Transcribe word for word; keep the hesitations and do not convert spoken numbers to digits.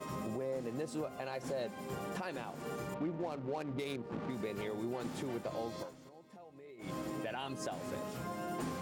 win, and this is what, and I said, timeout. We won one game for Cuban here. We won two with the Oakland. Don't tell me that I'm selfish.